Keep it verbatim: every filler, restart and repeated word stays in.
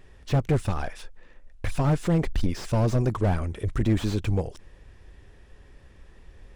Chapter five. A five-franc piece falls on the ground and produces a tumult.